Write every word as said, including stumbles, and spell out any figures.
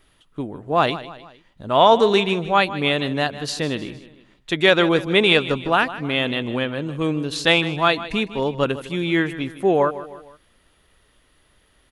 who were white, and all the leading white men in that vicinity, together with many of the black men and women whom the same white people but a few years before